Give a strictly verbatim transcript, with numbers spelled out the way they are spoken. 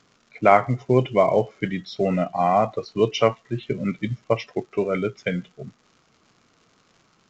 Klagenfurt war auch für die Zone A das wirtschaftliche und infrastrukturelle Zentrum.